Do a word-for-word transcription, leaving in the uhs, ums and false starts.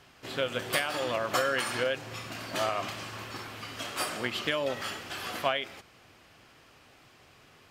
So the cattle are very good. Um, we still fight